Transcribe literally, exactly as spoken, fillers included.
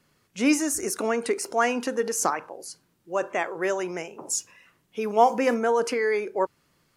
Jesus is going to explain to the disciples what that really means. He won't be a military or